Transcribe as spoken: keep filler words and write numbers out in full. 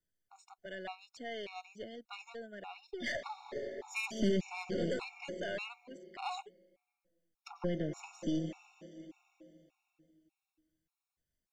Para la dicha de Alicia es el país de las maravillas. Sí, sí, sí. Saber buscar. Bueno, sí.